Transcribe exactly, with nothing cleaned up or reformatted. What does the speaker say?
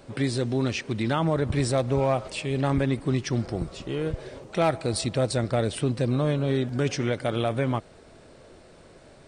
Repriză bună și cu Dinamo, repriza a doua și n-am venit cu niciun punct. Și e clar că în situația în care suntem noi, noi meciurile care le avem